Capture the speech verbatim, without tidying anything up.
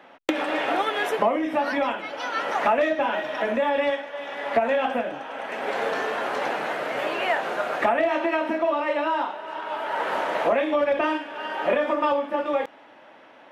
Mobilizazioan, kaleetan, jendea ere kaleratzen. Kalea ateratzeko garaia da. Oraingo honetan, erreforma bultzatu